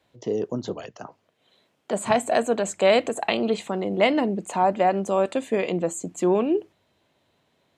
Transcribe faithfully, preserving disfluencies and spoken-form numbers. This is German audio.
und so weiter. Das heißt also, das Geld, das eigentlich von den Ländern bezahlt werden sollte für Investitionen,